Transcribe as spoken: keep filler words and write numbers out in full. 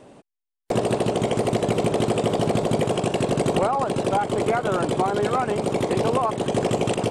Well, it's back together and finally running. Take a look.